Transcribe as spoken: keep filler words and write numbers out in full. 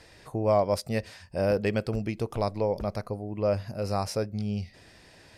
a vlastně dejme tomu být to kladlo na takovouhle zásadní